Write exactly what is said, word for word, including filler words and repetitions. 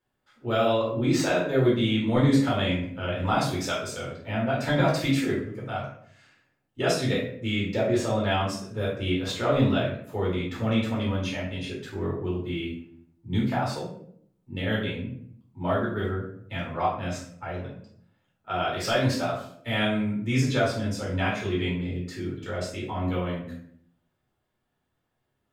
Well, we said there would be more news coming uh, in last week's episode, and that turned out to be true. Look at that. Yesterday, the W S L announced that the Australian leg for the twenty twenty-one Championship Tour will be Newcastle, Narrabeen, Margaret River, and Rottnest Island. Uh, exciting stuff. And these adjustments are naturally being made to address the ongoing